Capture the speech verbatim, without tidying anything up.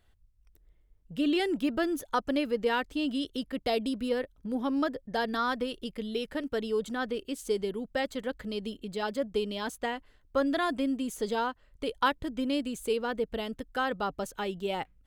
Gillian gibbons अपने विद्यार्थियें गी इक टेडी बियर, मुहम्मद दा नांऽ दे इक लेखन परियोजना दे हिस्से दे रूपै च रक्खने दी इजाजत देने आस्तै पंदरां दिन दी स'जा ते अट्ठ दिनें दी सेवा दे परैंत्त घर बापस आई गेआ ऐ।